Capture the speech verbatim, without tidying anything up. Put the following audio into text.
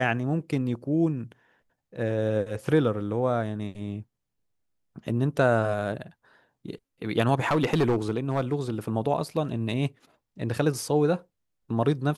يعني ممكن يكون آه ثريلر، اللي هو يعني ان انت يعني هو بيحاول يحل لغز، لان هو اللغز اللي في الموضوع اصلا ان ايه، ان خالد الصاوي ده مريض